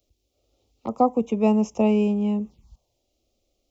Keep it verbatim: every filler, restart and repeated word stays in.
а как у тебя настроение